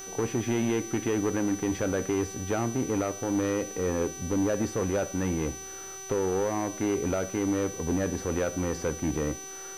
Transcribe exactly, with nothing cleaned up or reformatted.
कोशिश यही है पीटीआई गवर्नमेंट की इंशाल्लाह कि इस जहाँ भी इलाकों में बुनियादी सहूलियात नहीं है तो वहाँ के इलाके में बुनियादी सहूलियात मैसर की जाए।